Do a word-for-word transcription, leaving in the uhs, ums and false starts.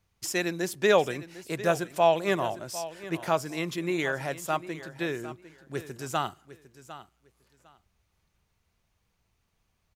sit in this building, it doesn't fall in on us because an engineer had something to do with the design.